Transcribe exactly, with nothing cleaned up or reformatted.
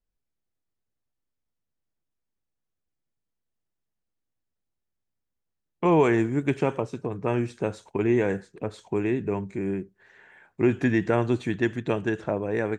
Oh, et vu que tu as passé ton temps juste à scroller, à, à scroller, donc euh, au lieu de te détendre, tu étais plutôt en train de travailler avec